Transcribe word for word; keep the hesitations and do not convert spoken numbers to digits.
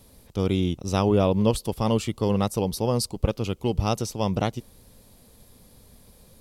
ktorý zaujal množstvo fanúšikov na celom Slovensku, pretože klub há cé Slovan Bratislava